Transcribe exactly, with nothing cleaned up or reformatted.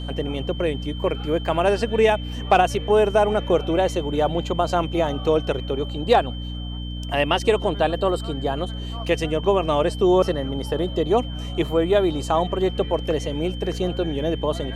mantenimiento preventivo y correctivo de cámaras de seguridad para así poder dar una cobertura de seguridad mucho más amplia en todo el territorio quindiano. Además, quiero contarle a todos los quindianos que el señor gobernador estuvo en el Ministerio del Interior y fue viabilizado un proyecto por trece mil trescientos millones de pesos en